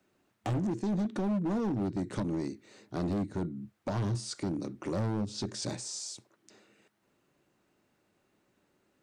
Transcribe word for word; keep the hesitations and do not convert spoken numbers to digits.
Everything had gone well with the economy, and he could bask in the glow of success.